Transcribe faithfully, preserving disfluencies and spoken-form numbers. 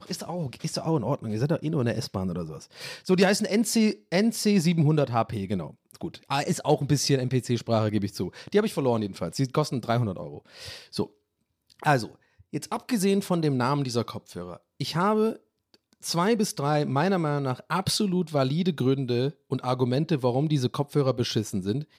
Ist doch auch, ist doch auch in Ordnung. Ihr seid doch eh nur in der S-Bahn oder sowas. So, die heißen N C, N C siebenhundert H P, genau. Gut. Ist auch ein bisschen N P C-Sprache, gebe ich zu. Die habe ich verloren jedenfalls. Die kosten dreihundert Euro. So. Also, jetzt abgesehen von dem Namen dieser Kopfhörer. Ich habe zwei bis drei, meiner Meinung nach, absolut valide Gründe und Argumente, warum diese Kopfhörer beschissen sind.